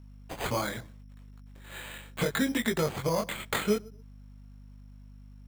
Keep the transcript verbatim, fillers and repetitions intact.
zwei. Verkündige das Wort, tritt